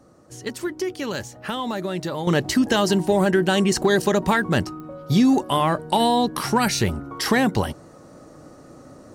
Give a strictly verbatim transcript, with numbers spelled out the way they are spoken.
It's ridiculous. How am I going to own a two thousand four hundred ninety square foot apartment? You are all crushing, trampling,